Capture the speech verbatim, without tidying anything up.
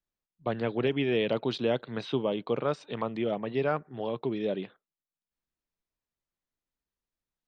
Baina gure bide-erakusleak mezu baikorraz eman dio amaiera mugako bideari.